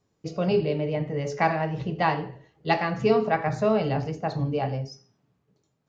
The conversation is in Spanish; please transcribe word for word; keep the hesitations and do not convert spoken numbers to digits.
Disponible mediante descarga digital, la canción fracasó en las listas mundiales.